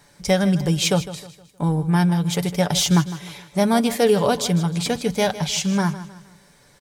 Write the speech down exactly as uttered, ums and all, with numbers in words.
יותר מתביישות, או מה מרגישות יותר אשמה. זה מאוד יפה לראות שהן מרגישות יותר אשמה.